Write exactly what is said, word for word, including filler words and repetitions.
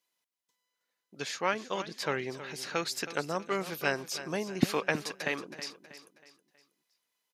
The Shrine Auditorium has hosted a number of events mainly for entertainment.